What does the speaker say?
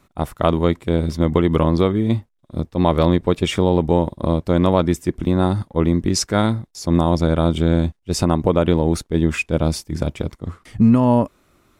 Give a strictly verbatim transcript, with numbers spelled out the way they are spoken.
a v ká dva sme boli bronzoví. To ma veľmi potešilo, lebo to je nová disciplína olympijská. Som naozaj rád, že, že sa nám podarilo uspieť už teraz v tých začiatkoch. No,